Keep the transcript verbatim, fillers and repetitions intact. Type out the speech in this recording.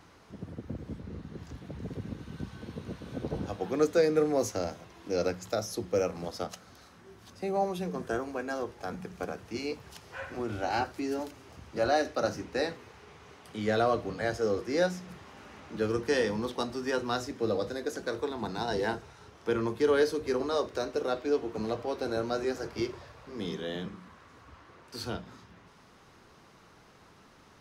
¿A poco no está bien hermosa? De verdad que está súper hermosa. Sí, vamos a encontrar un buen adoptante para ti. Muy rápido. Ya la desparasité y ya la vacuné hace dos días. Yo creo que unos cuantos días más y pues la voy a tener que sacar con la manada ya. Pero no quiero eso, quiero un adoptante rápido porque no la puedo tener más días aquí. Miren. O sea,